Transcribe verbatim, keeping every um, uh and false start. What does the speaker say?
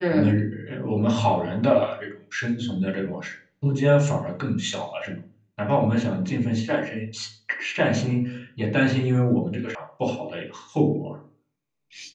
我们是呃我们好人的这种生存的这种空间反而更小了，是吗？哪怕我们想尽份善心，善心也担心因为我们这个啥不好的后果。